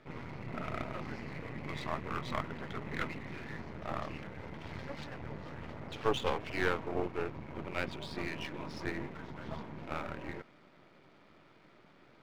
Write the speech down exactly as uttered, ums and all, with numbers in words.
uh, Osaka or Osaka to Tokyo. Um, first off, you have a little bit of a nicer seat, as you can see. Uh, you